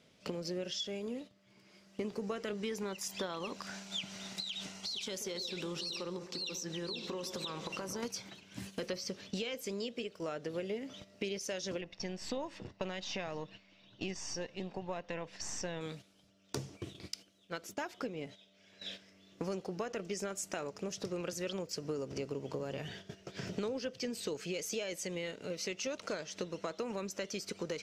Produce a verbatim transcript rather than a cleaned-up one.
К завершению. Инкубатор без надставок. Сейчас я отсюда уже скорлупки позаберу, просто вам показать. Это все. Яйца не перекладывали, пересаживали птенцов поначалу из инкубаторов с надставками в инкубатор без надставок, ну, чтобы им развернуться было где, грубо говоря. Но уже птенцов. Я, с яйцами все четко, чтобы потом вам статистику дать.